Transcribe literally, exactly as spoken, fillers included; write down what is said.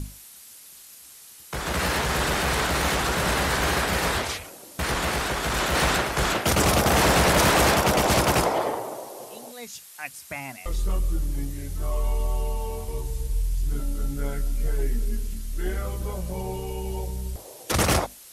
English and Spanish. Something in your nose, sniffing that cage. Did you feel the hole?